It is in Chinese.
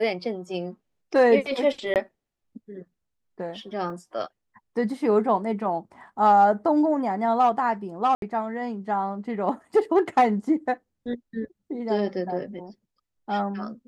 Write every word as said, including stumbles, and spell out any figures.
点震惊。对，因为确实，嗯，对，是这样子的。对，就是有一种那种呃，东宫娘娘烙大饼，烙一张扔一张这种这种感觉。嗯嗯，对对对，嗯，